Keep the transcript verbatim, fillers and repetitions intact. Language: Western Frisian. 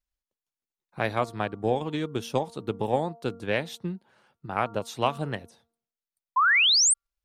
Hy hat mei de boarlju besocht de brân te dwêsten, mar dat slagge net.